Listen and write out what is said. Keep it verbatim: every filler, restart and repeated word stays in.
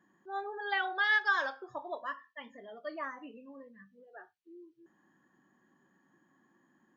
งงมันเร็วมากอะแล้วคือเขาก็บอกว่าแต่งเสร็จแล้วเราก็ย้ายไปอยู่ที่นู่นเลยนะก็เลยแบบ